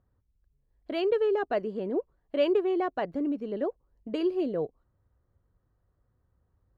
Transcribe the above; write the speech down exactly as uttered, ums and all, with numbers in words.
రెండువేల పదిహేను, రెండువేల పద్దెనిమిదిలలో ఢిల్లీలో